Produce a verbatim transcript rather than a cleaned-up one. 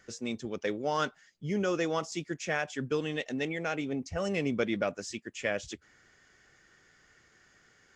listening to what they want. You know they want secret chats, you're building it, and then you're not even telling anybody about the secret chats to